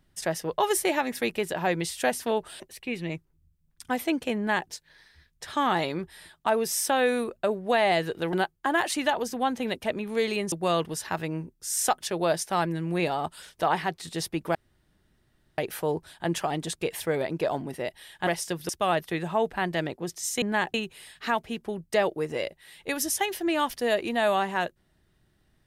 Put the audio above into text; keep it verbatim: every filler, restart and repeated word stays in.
stressful. Obviously, having three kids at home is stressful. Excuse me. I think in that time, I was so aware that the... And actually, that was the one thing that kept me really in the world, was having such a worse time than we are, that I had to just be grateful and try and just get through it and get on with it. And the rest of the inspired through the whole pandemic was to see that, how people dealt with it. It was the same for me after, you know, I had...